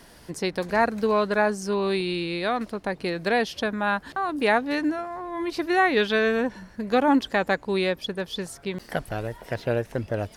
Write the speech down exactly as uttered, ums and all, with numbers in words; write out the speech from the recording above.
Więcej to gardło od razu i on to takie dreszcze ma. No, objawy, no mi się wydaje, że gorączka atakuje przede wszystkim. Katarek, kaszelek, temperatura.